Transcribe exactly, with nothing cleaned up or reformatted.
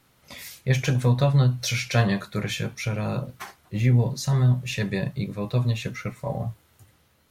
Jeszcze gwałtowne trzeszczenie, które się przeraziło samo siebie i gwałtownie się przerwało.